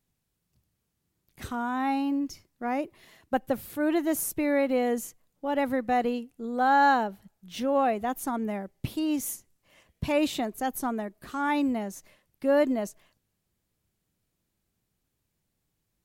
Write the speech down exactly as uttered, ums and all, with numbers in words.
kind, right? But the fruit of the Spirit is what, everybody? Love, joy, that's on there. Peace, patience, that's on there. Kindness, goodness.